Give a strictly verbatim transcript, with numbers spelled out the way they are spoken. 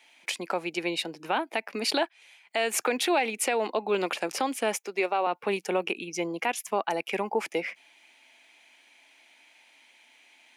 rocznikowi dziewięćdziesiąt dwa, tak myślę. Skończyła liceum ogólnokształcące, studiowała politologię i dziennikarstwo, ale kierunków tych